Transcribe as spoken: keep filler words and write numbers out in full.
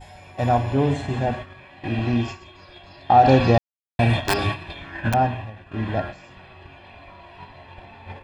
and of those he had released, other than two, none have relapsed.